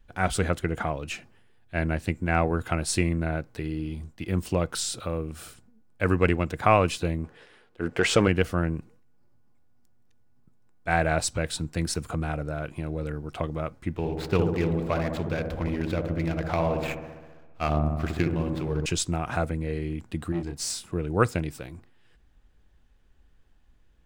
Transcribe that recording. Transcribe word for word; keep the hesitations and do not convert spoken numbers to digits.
absolutely have to go to college. And I think now we're kind of seeing that the the influx of everybody went to college thing, there, there's so many different bad aspects and things that have come out of that. You know, whether we're talking about people still dealing with financial debt twenty years after being out of college um, for student loans, or just not having a degree that's really worth anything.